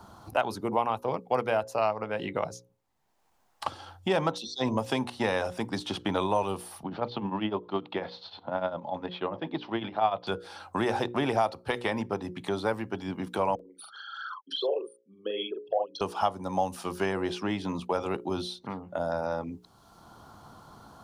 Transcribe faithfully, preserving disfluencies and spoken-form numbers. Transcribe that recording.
that was a good one, I thought. What about uh, what about you guys? Yeah, much the same. I think, yeah, I think there's just been a lot of, we've had some real good guests um, on this show. I think it's really hard to, really, really hard to pick anybody, because everybody that we've got on, we've sort of made a point of having them on for various reasons, whether it was, mm. um,